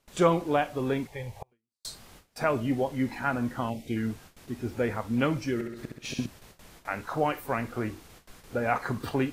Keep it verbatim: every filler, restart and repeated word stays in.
Don't let the LinkedIn police tell you what you can and can't do, because they have no jurisdiction, and quite frankly, they are completely